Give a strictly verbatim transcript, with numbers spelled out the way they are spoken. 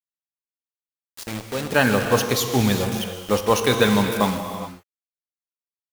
Se encuentra en los bosques húmedos, los bosques del monzón.